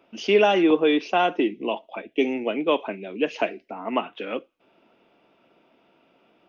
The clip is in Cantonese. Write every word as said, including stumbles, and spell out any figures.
師奶要去沙田樂葵徑揾個朋友一齊打麻雀。